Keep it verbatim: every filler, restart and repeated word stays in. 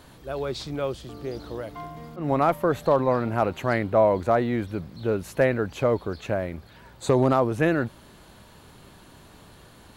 That way she knows she's being corrected. When I first started learning how to train dogs, I used the, the standard choker chain. So when I was entered,